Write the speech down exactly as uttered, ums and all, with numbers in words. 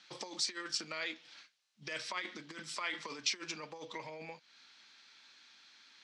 folks here tonight that fight the good fight for the children of Oklahoma.